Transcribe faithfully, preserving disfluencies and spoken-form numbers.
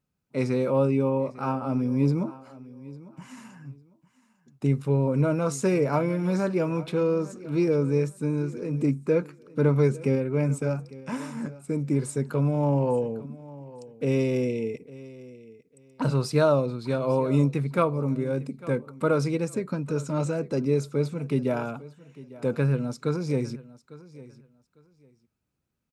ese odio a, a mí mismo. Tipo, no, no sé, a mí me salían muchos videos de estos en TikTok, pero pues qué vergüenza sentirse como eh, asociado, asociado o identificado por un video de TikTok. Pero si quieres te cuento esto más a detalle después porque ya tengo que hacer unas cosas y ahí sí.